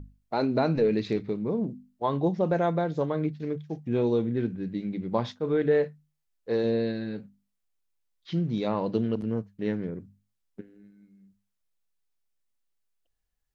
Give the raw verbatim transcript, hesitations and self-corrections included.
Ben ben de öyle şey yapıyorum. Ama Van Gogh'la beraber zaman geçirmek çok güzel olabilir dediğin gibi. Başka böyle e, kimdi ya? Adamın adını hatırlayamıyorum. Hmm,